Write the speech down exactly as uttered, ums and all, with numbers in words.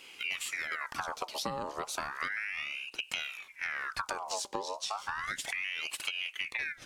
Merci d'avoir présenté tout ça, on voit ça. Tout un dispositif extrêmement extrêmement inquiétant.